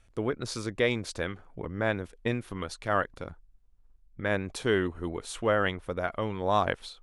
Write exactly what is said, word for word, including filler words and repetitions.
The witnesses against him were men of infamous character, men, too, who were swearing for their own lives.